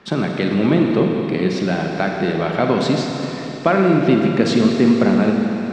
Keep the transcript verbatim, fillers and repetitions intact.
en aquel momento, que es la T A C de baja dosis, para la identificación temprana